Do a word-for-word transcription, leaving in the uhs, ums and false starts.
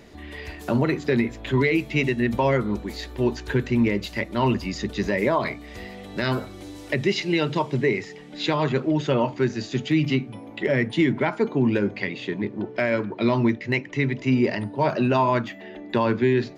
And what it's done, it's created an environment which supports cutting-edge technologies such as A I. Now, additionally, on top of this, Sharjah also offers a strategic uh, geographical location, uh, along with connectivity and quite a large, diverse